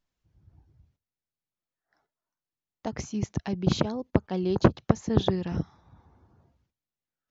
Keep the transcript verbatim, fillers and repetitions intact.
Таксист обещал покалечить пассажира.